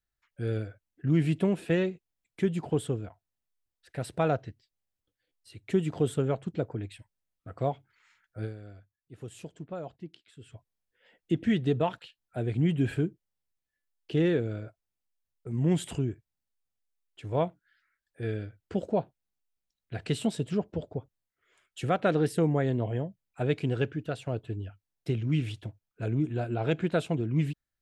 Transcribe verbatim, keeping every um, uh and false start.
Euh, Louis Vuitton fait que du crossover. Il ne se casse pas la tête. C'est que du crossover, toute la collection. D'accord ? euh, Il ne faut surtout pas heurter qui que ce soit. Et puis, il débarque avec Nuit de Feu, qui est euh, monstrueux. Tu vois ? euh, Pourquoi ? La question, c'est toujours pourquoi. Tu vas t'adresser au Moyen-Orient avec une réputation à tenir. Tu es Louis Vuitton. La, la, la réputation de Louis Vuitton